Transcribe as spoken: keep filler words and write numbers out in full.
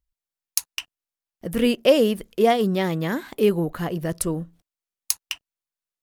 three eighths ya inyanya ĩgũka ithatũ.